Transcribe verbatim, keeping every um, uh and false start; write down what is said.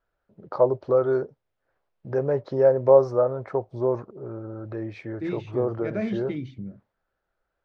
kalıpları demek ki yani bazılarının çok zor e, değişiyor, çok Değişiyor zor ya da hiç dönüşüyor. değişmiyor.